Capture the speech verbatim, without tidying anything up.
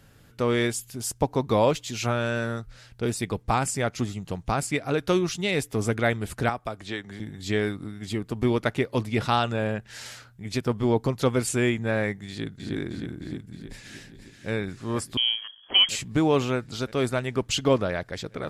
to jest spoko gość, że to jest jego pasja, czuć nim tą pasję, ale to już nie jest to zagrajmy w krapa, gdzie, gdzie, gdzie to było takie odjechane, gdzie to było kontrowersyjne, gdzie, gdzie, gdzie, gdzie, gdzie po prostu było, że, że to jest dla niego przygoda jakaś, a teraz